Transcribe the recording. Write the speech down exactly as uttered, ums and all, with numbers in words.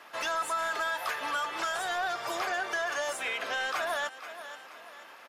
ಗಮನ ನಮ್ಮ ಪುರಂದರ ವಿಠಲ